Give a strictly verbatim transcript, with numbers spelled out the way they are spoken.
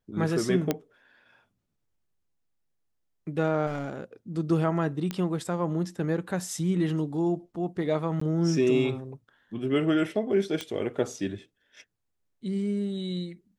Mas Foi meio. assim, com- da, do, do Real Madrid, quem eu gostava muito também era o Casillas no gol. Pô, pegava muito, Sim, mano. um dos meus goleiros favoritos da história, o Cacilhas. E